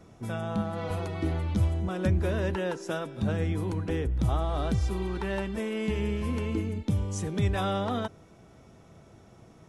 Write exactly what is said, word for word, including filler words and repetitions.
മലങ്കര സഭയുടെ ഭാസുരനെ സെമിനാർ